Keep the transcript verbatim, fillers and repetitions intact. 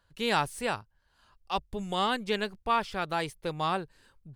आसेआ अपमानजनक भाशा दा इस्तेमाल